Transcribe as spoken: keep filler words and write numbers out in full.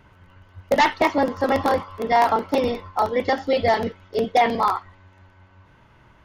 The Baptists were instrumental in the obtaining of religious freedom in Denmark.